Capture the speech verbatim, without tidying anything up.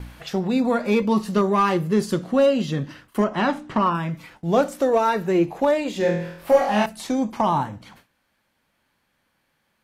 we were able to derive this equation for f prime. Let's derive the equation for f two prime.